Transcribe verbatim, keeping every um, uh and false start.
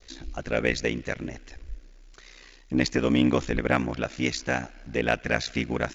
a través de Internet. En este domingo celebramos la fiesta de la Transfiguración.